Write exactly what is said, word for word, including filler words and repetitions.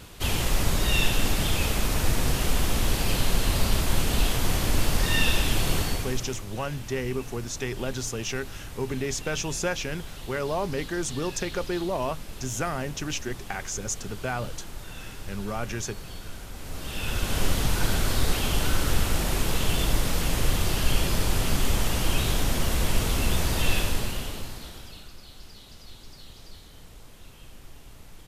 Just one day before the state legislature opened a special session where lawmakers will take up a law designed to restrict access to the ballot. And Rogers had